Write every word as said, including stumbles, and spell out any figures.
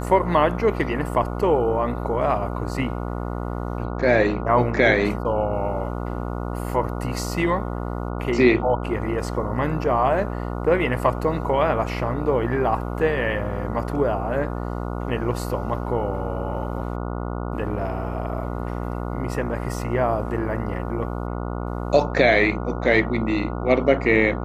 formaggio che viene fatto ancora così. Ok, ha un ok. gusto fortissimo che sì. in pochi riescono a mangiare, però viene fatto ancora lasciando il latte maturare nello stomaco del, mi sembra che sia dell'agnello. Ok, ok, quindi guarda che